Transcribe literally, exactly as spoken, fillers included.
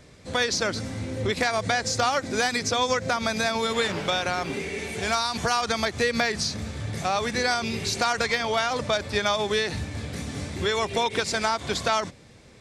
Pacers, we have a bad start, then it's overtime and then we win. But um, you know, I'm proud of my teammates. Uh, we didn't start again well, but you know, we we were focused enough to start.